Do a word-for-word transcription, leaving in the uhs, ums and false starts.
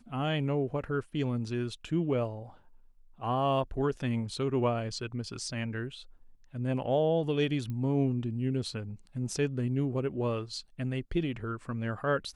I know what her feelin's is too well." "Ah, poor thing, so do I," said Missus Sanders. And then all the ladies moaned in unison, and said they knew what it was, and they pitied her from their hearts